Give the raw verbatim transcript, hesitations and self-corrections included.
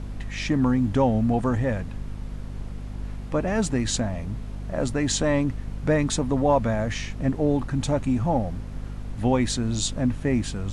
shimmering dome overhead. But as they sang, as they sang Banks of the Wabash and Old Kentucky Home, voices and faces